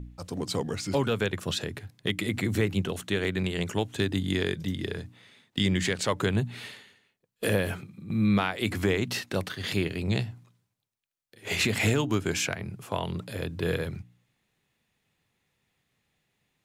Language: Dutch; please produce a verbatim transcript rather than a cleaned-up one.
Om het zo maar eens te oh, dat weet ik wel zeker. Ik, ik weet niet of de redenering klopt die, die, die, die je nu zegt zou kunnen. Uh, maar ik weet dat regeringen zich heel bewust zijn van uh, de